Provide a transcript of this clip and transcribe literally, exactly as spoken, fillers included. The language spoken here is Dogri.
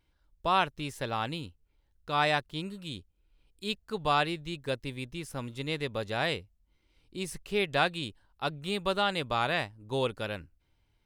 भारती सलानी कायाकिंग गी इक बारी दी गतिविधि समझने दे बजाए इस खेढा गी अग्गें बधाने बारै गौर करन।